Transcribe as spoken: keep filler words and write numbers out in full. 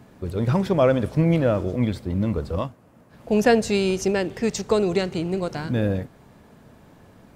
그죠? 한국식으로 말하면 이제 국민이라고 옮길 수도 있는 거죠. 공산주의지만 그 주권은 우리한테 있는 거다. 네.